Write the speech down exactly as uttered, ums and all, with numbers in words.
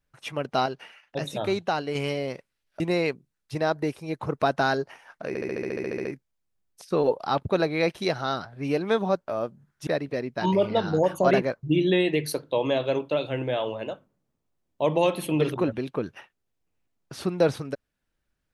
लक्ष्मण ताल, ऐसी अच्छा। कई ताले हैं जिन्हें जिन्हें आप देखेंगे खुरपा ताल। सो आपको लगेगा कि हाँ रियल में बहुत अ, प्यारी प्यारी ताले हैं मतलब यहाँ। बहुत और सारी अगर झीलें देख सकता हूँ मैं अगर उत्तराखंड में आऊँ, है ना? और बहुत ही सुंदर बिल्कुल सुंदर। बिल्कुल, सुंदर सुंदर